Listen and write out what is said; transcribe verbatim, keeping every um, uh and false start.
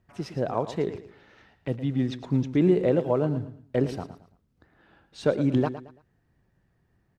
faktisk havde aftalt, at vi ville kunne spille alle rollerne alle sammen. Så i lang